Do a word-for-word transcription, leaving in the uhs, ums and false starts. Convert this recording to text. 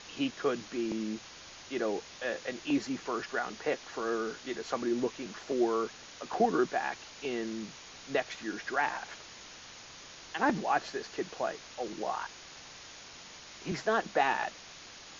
he could be, you know, a, an easy first-round pick for, you know, somebody looking for a quarterback in next year's draft. And I've watched this kid play a lot. He's not bad.